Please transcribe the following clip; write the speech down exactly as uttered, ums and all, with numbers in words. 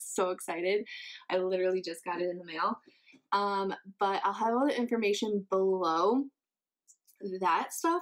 so excited. I literally just got it in the mail. Um, but I'll have all the information below that stuff.